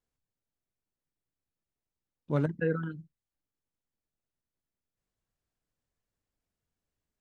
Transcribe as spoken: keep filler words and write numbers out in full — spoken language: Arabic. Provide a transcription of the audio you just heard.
ولا انت ايه رايك؟